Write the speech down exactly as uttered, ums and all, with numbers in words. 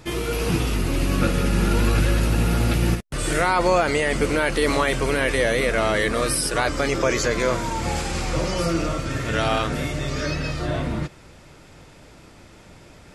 र अब हामी आइपुग्न आँटे म आइपुग्न आँटे है। र हेर्नुहोस् रात पनि परिसक्यो र